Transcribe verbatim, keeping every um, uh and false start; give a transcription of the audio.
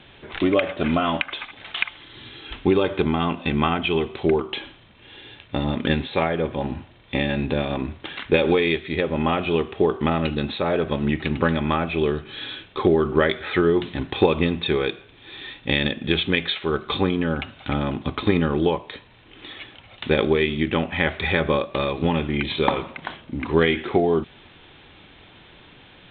we like to mount we like to mount a modular port um, inside of them, and um, that way if you have a modular port mounted inside of them, you can bring a modular cord right through and plug into it, and it just makes for a cleaner um, a cleaner look. That way you don't have to have a, a one of these uh, gray cord